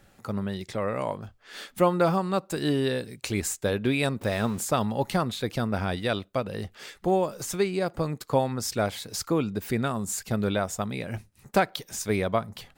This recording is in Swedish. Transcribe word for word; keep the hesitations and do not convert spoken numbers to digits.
ekonomi klarar av. För om du har hamnat i klister, du är inte ensam och kanske kan det här hjälpa dig. På svea punkt com slash skuldfinans kan du läsa mer. Tack Sveabank!